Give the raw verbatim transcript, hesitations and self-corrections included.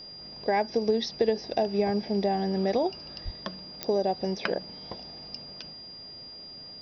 grab the loose bit of, of yarn from down in the middle, pull it up and through.